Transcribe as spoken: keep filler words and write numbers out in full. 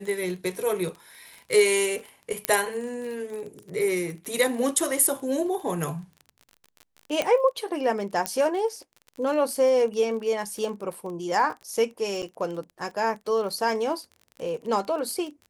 del petróleo, eh, están, eh, ¿tiran mucho de esos humos o no? Eh, hay muchas reglamentaciones, no lo sé bien, bien así en profundidad. Sé que cuando acá todos los años, eh, no, todos los, sí,